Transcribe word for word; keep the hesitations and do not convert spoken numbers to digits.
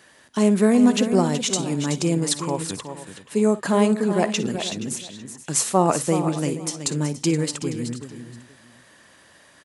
I am very much obliged to you, my dear Miss Crawford, for your kind congratulations, as far as they relate to my dearest William.